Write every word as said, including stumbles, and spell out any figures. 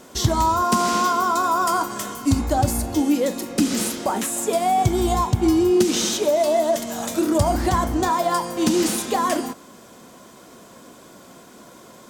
И тоскует, и спасения ищет, крохотная искорка.